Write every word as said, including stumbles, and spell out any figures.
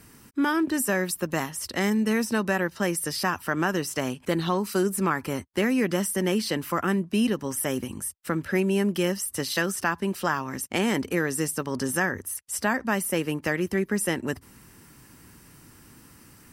Mom deserves the best, and there's no better place to shop for Mother's Day than Whole Foods Market. They're your destination for unbeatable savings, from premium gifts to show-stopping flowers and irresistible desserts. Start by saving thirty-three percent with